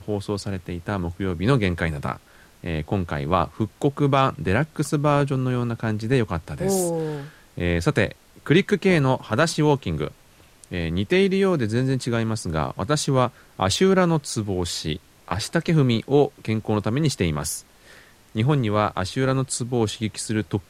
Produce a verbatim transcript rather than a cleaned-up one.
放送されていた木曜日の限界灘、えー、今回は復刻版デラックスバージョンのような感じで良かったです。えー、さてクリック系の裸足ウォーキング、えー、似ているようで全然違いますが、私は足裏のつぼ押し、足丈踏みを健康のためにしています。日本には足裏のツボを刺激する特